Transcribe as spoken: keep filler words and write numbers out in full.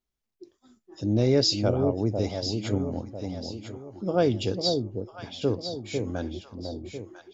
Tenna-as keṛheɣ widak i s-yettcummun, dɣa yeǧǧa-tt, meḥsub cemman-iyi-tt.